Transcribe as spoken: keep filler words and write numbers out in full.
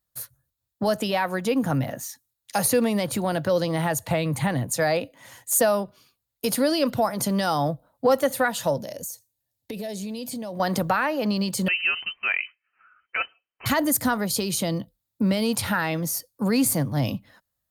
what the average income is, assuming that you want a building that has paying tenants, right? So it's really important to know what the threshold is, because you need to know when to buy and you need to know. I had this conversation many times recently